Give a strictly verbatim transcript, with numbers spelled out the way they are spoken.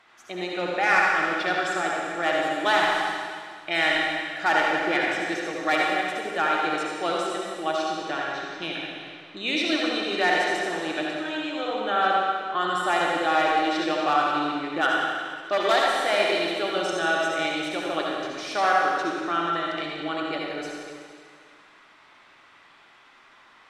and then go back on whichever side the thread is left and cut it again. So just go right up next to the die, get as close and flush to the die as you can. Usually when you do that, it's just going to leave a tiny little nub on the side of the die that usually don't bother you when you're done. But let's say that you fill those nubs and you still feel like they're too sharp or too prominent and you want to get those